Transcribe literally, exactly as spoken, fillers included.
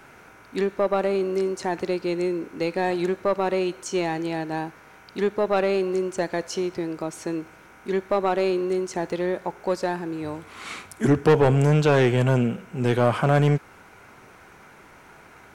율법 아래 있는 자들에게는 내가 율법 아래 있지 아니하나 율법 아래 있는 자같이 된 것은 율법 아래 있는 자들을 얻고자 함이요. 율법 없는 자에게는 내가 하나님